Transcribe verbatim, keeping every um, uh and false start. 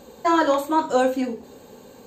Ali Osman örfi